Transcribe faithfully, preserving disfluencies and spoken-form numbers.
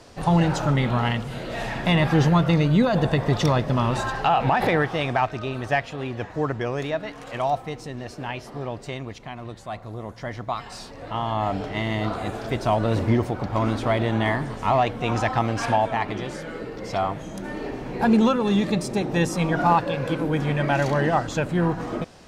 Components for me, Brian. And if there's one thing that you had to pick that you like the most? Uh, my favorite thing about the game is actually the portability of it. It all fits in this nice little tin, which kind of looks like a little treasure box. Um, and it fits all those beautiful components right in there. I like things that come in small packages, so. I mean, literally, you can stick this in your pocket and keep it with you no matter where you are. So if you're